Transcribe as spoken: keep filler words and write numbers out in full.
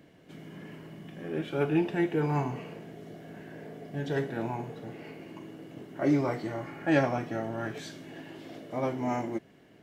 Okay, so it didn't take that long. It didn't take that long. So. How you like y'all? How y'all like y'all rice? I like mine with